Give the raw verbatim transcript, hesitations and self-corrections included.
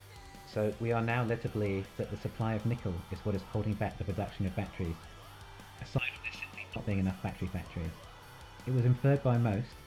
So we are now led to believe that the supply of nickel is what is holding back the production of batteries, aside from there simply not being enough battery factories. It was inferred by most